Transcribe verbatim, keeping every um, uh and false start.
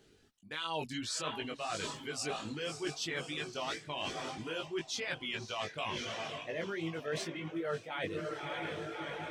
Now do something about it. Visit live with champion dot com. live with champion dot com. At Emory University, we are guided